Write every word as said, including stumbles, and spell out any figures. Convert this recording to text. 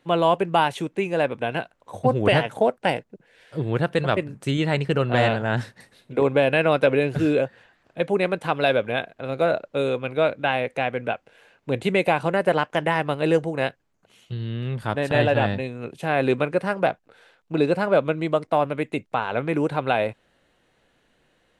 มาล้อเป็นบาร์ชูตติ้งอะไรแบบนั้นอะโคโอ้โหถ้าตรแปลกโคตรแปลกโอ้โหถ้าเป็นแบบมันเป็นซีรีส์ไทยนี่คือโดนอ่าแบนแล้วนะโดนแบนแน่นอนแต่ประเด็นคือไอ้พวกเนี้ยมันทำอะไรแบบเนี้ยมันก็เออมันก็ได้กลายเป็นแบบเหมือนที่อเมริกาเขาน่าจะรับกันได้มั้งไอ้เรื่องพวกเนี้ย อืมครับในในระใช่ใช่ดับหนึ่งใช่หรือมันกระทั่งแบบหรือกระทั่งแบบมันมีบางตอนมันไปติดป่าแล้วไม่รู้ทำอะไร